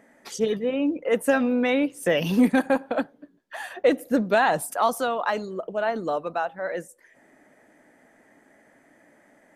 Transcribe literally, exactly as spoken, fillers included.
kidding? It's amazing. It's the best. Also, I what I love about her is